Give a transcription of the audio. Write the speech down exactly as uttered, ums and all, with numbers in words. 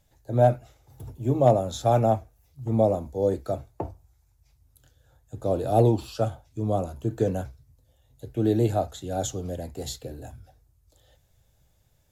Tämä Jumalan sana, Jumalan poika, joka oli alussa Jumalan tykönä ja tuli lihaksi ja asui meidän keskellämme.